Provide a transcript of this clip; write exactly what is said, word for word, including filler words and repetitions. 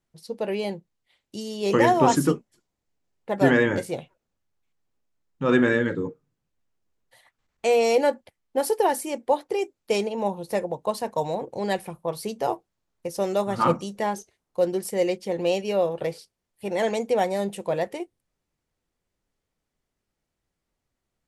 súper bien. Y Porque helado tú sí tú... así, Dime, perdón, dime. decime. No, dime, dime tú. Eh, no, nosotros así de postre tenemos, o sea, como cosa común, un alfajorcito, que son dos Ajá. galletitas con dulce de leche al medio, res- generalmente bañado en chocolate.